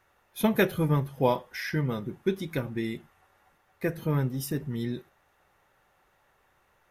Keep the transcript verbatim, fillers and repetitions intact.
cent quatre-vingt-trois chemin de Petit Carbet, quatre-vingt-dix-sept mille